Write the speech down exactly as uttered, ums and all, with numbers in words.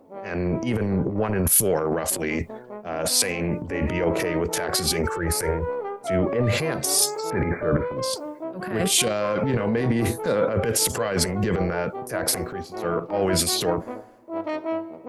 and even one in four, roughly, uh, saying they'd be okay with taxes increasing to enhance city services. Okay. Which, uh, you know, may be a, a bit surprising given that tax increases are always a sore